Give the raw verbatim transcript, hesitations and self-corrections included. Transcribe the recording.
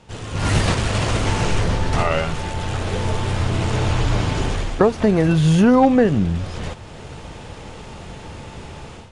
Alright. Bro, this thing is zooming.